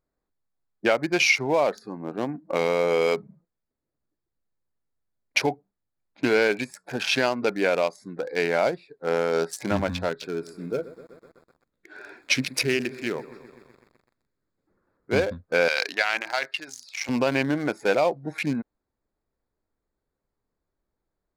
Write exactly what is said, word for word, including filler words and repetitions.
Ya, bir de şu var sanırım, eee çok, eee, risk taşıyan da bir yer aslında A I, eee, Hı sinema hı. çerçevesinde. Çünkü telifi yok. Hı Ve, hı. eee, yani, herkes şundan emin mesela, bu film